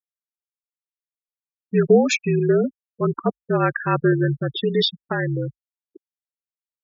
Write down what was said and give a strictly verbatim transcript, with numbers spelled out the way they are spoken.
Bürostühle und Kopfhörerkabel sind natürliche Feinde.